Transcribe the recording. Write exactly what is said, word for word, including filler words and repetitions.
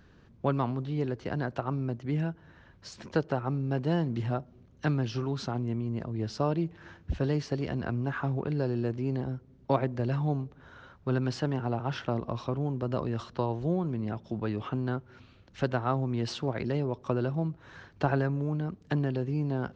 والمعمودية التي أنا أتعمد بها ستتعمدان بها، أما الجلوس عن يميني أو يساري فليس لي أن أمنحه إلا للذين أعد لهم. ولما سمع على عشرة الآخرون بدأوا يختاضون من يعقوب ويوحنا، فدعاهم يسوع إليه وقال لهم: تعلمون أن الذين